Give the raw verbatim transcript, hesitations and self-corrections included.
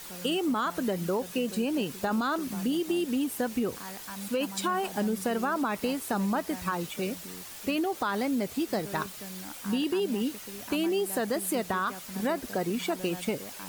એ માપદંડો કે જેને તમામ બીબીબી સભ્યો સ્વેચ્છાએ અનુસરવા માટે સંમત થાય છે તેનું પાલન નથી કરતા, બીબીબી તેની સદસ્યતા રદ કરી શકે છે.